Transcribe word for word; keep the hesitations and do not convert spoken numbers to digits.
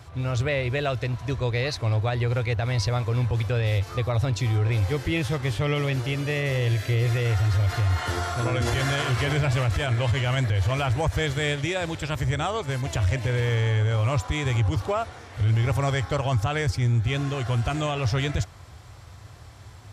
Nos ve y ve lo auténtico que es, con lo cual yo creo que también se van con un poquito de, de corazón churiurdín. Yo pienso que solo lo entiende el que es de San Sebastián. Solo lo entiende el que es de San Sebastián, lógicamente. Son las voces del día de muchos aficionados, de mucha gente de, de Donosti, de Guipúzcoa. En el micrófono de Héctor González, sintiendo y contando a los oyentes